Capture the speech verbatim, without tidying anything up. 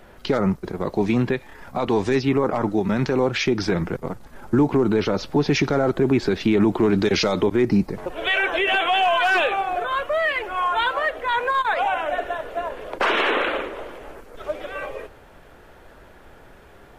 chiar în câteva cuvinte, a dovezilor, argumentelor și exemplelor. Lucruri deja spuse și care ar trebui să fie lucruri deja dovedite.